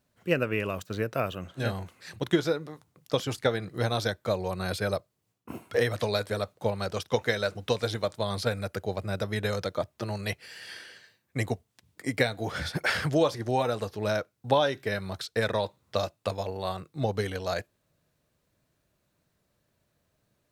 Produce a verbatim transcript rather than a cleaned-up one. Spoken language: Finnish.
Pientä viilausta siellä taas on. Joo, mutta kyllä se, tuossa just kävin yhden asiakkaan luona ja siellä eivät olleet vielä kolmetoista kokeilleet, mutta totesivat vaan sen, että kun ovat näitä videoita kattonut, niin, niin kuin ikään kuin vuosi vuodelta tulee vaikeammaksi erottaa tavallaan mobiililaitteet